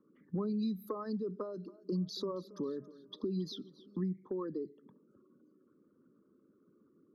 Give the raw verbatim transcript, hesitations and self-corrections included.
When you find a bug in software, please report it.